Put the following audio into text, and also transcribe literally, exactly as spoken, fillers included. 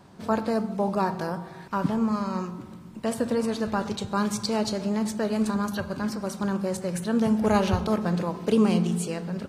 Foarte bogată. Avem uh, peste treizeci de participanți, ceea ce din experiența noastră putem să vă spunem că este extrem de încurajator pentru o primă ediție. Pentru